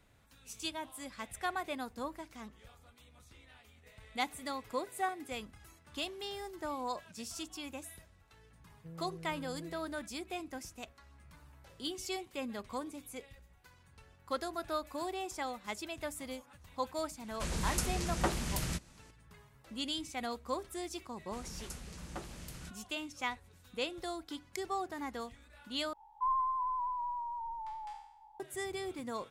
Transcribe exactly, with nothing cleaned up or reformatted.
しちがつはつかまでのとおかかん、夏の交通安全県民運動を実施中です。今回の運動の重点として、飲酒運転の根絶、子どもと高齢者をはじめとする歩行者の安全の確保、二輪車の交通事故防止、自転車、電動キックボードなど利用交通ルールの